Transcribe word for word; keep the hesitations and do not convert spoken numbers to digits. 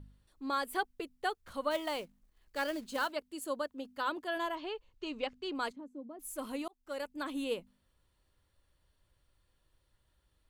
माझं पित्त खवळलंय, कारण ज्या व्यक्तीसोबत मी काम करणार आहे ती व्यक्ती माझ्यासोबत सहयोग करत नाहीये.